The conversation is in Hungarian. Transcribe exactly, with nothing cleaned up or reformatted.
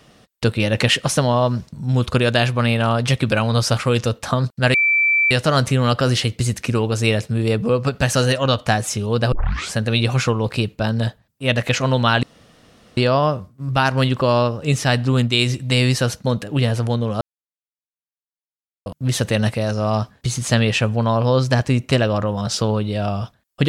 Tök érdekes. Azt hiszem a múltkori adásban én a Jackie Brownhoz hasonlítottam, mert a Tarantinónak az is egy picit kilóg az életművéből. Persze az egy adaptáció, de szerintem így hasonlóképpen érdekes anomália, bár mondjuk a Inside Llewyn Davis az pont ugyanez a vonulat. Visszatérnek ez a picit személyesebb vonalhoz, de hát így tényleg arról van szó, hogy, a, hogy